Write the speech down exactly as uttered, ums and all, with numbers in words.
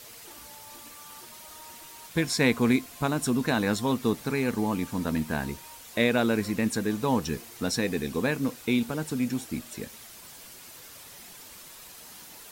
Per secoli, Palazzo Ducale ha svolto tre ruoli fondamentali. Era la residenza del Doge, la sede del governo e il palazzo di giustizia.